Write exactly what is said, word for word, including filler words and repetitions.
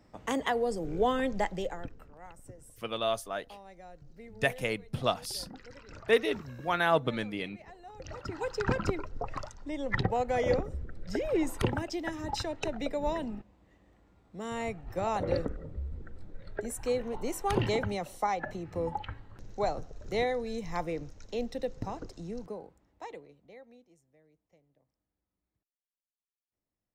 And I was warned that they are crosses. For the last, like, oh my God. decade plus. They did one album in the end. Watch him, watch him, watch him. Little bugger, yo. Jeez, imagine I had shot a bigger one. My God. This gave me, this one gave me a fight, people. Well, there we have him. Into the pot you go. By the way, their meat is very tender.